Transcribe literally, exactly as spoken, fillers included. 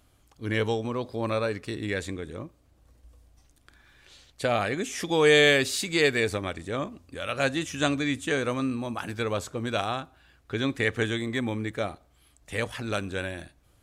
은혜 복음으로 구원하라 이렇게 얘기하신 거죠. 자, 이거 휴거의 시기에 대해서 말이죠. 여러 가지 주장들이 있죠. 여러분 뭐 많이 들어봤을 겁니다. 그중 대표적인 게 뭡니까? 대환란 전에